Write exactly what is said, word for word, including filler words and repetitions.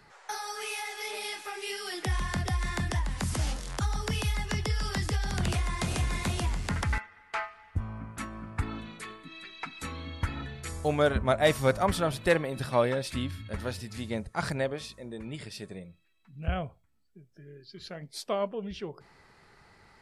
Om er maar even wat Amsterdamse termen in te gooien, Steve. Het was dit weekend Achenebbes en de Niger zit erin. Nou, het, uh, ze zijn stapel met shock.